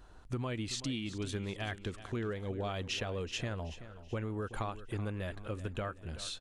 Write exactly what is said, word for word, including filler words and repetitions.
The mighty steed was in the act of clearing a wide, shallow channel when we were caught in the net of the darkness.